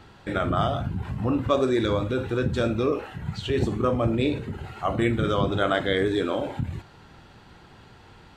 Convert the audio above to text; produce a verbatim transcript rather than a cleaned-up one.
என்னன்னா முன்பகுதியில் வந்து திருச்செந்தூர் ஸ்ரீ சுப்பிரமணி அப்படின்றத வந்து நான் எழுதினோம்.